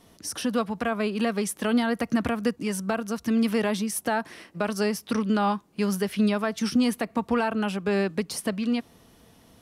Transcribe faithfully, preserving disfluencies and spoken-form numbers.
skrzydła po prawej i lewej stronie, ale tak naprawdę jest bardzo w tym niewyrazista. Bardzo jest trudno ją zdefiniować. Już nie jest tak popularna, żeby być stabilnie.